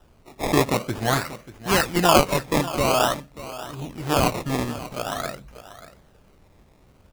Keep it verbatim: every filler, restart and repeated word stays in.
built up his land. Yeah, you know, I think uh, he had to